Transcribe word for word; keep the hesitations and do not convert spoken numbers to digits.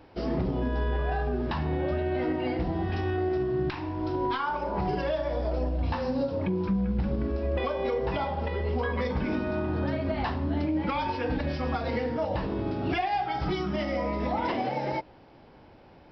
Somebody can know.